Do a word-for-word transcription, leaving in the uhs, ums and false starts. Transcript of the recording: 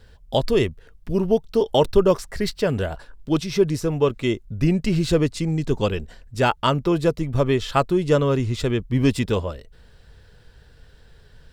অতএব, পূর্বোক্ত অর্থোডক্স খ্রিস্টানরা পঁচিশে ডিসেম্বরকে দিনটি হিসাবে চিহ্নিত করেন, যা আন্তর্জাতিকভাবে সাতই জানুয়ারী হিসাবে বিবেচিত হয়।